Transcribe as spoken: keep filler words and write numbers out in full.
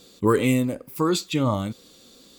We're in First John